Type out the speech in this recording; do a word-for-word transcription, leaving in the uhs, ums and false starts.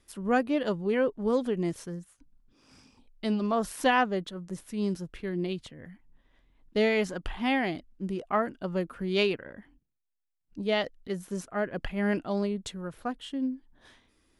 rugged of wildernesses, in the most savage of the scenes of pure nature, there is apparent the art of a creator. Yet, is this art apparent only to reflection?